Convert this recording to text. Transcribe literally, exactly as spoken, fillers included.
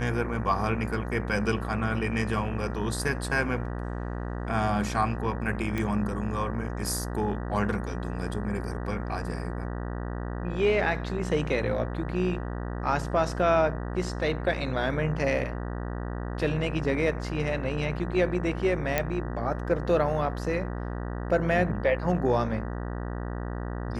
अगर मैं बाहर निकल के पैदल खाना लेने जाऊंगा तो उससे अच्छा है मैं आ, शाम को अपना टीवी ऑन करूंगा और मैं इसको ऑर्डर कर दूंगा जो मेरे घर पर आ जाएगा। ये एक्चुअली सही कह रहे हो आप, क्योंकि आसपास का किस टाइप का एनवायरनमेंट है, चलने की जगह अच्छी है नहीं है। क्योंकि अभी देखिए मैं भी बात कर तो रहा हूँ आपसे, पर मैं बैठा हूँ गोवा में,